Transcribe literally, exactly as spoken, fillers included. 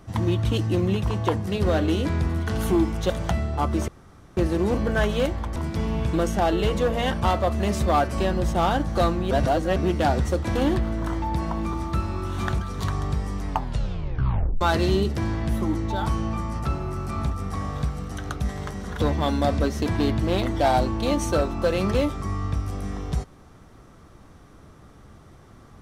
मीठी इमली की चटनी वाली फ्रूट चाट। आप इसे जरूर बनाइए। मसाले जो हैं आप अपने स्वाद के अनुसार कम या ज्यादा भी डाल सकते हैं। हमारी फ्रूट चाट तो हम अब इसे प्लेट में डाल के सर्व करेंगे।